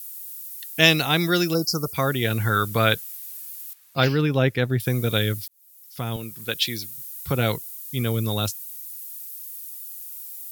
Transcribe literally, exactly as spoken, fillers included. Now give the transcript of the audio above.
And I'm really late to the party on her, but I really like everything that I have found that she's put out, you know, in the last